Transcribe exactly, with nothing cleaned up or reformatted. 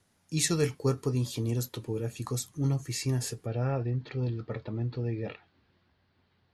Hizo del Cuerpo de Ingenieros Topográficos una oficina separada dentro del Departamento de Guerra.